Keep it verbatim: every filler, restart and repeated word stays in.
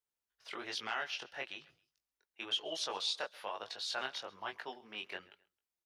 Through his marriage to Peggy, he was also a stepfather to Senator Michael Meighen.